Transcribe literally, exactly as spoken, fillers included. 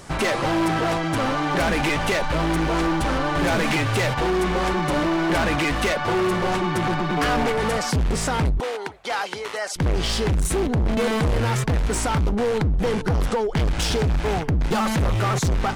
Get boom boom boom. Gotta get get boom boom boom. Gotta get get boom boom boom. Gotta get get boom boom boom. I'm on that supersonic boom. Y'all hear that spaceship zoom. When I step inside the room, them girls go ape shit boom. Y'all stuck on super